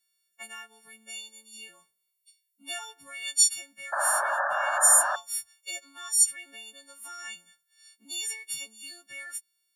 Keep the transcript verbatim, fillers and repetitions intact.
and I will remain in you. No branch can bear fruit by itself, it must remain in the vine. Neither can you bear